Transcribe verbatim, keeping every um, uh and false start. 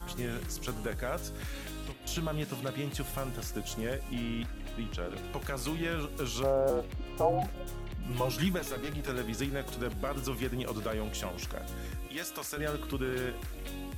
sprzed dekad. To trzyma mnie to w napięciu fantastycznie i Reacher pokazuje, że są możliwe zabiegi telewizyjne, które bardzo wiernie oddają książkę. Jest to serial, który